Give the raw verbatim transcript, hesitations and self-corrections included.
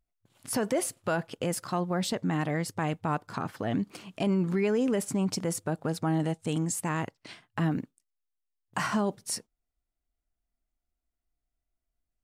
So this book is called Worship Matters by Bob Kauflin. And really listening to this book was one of the things that um, helped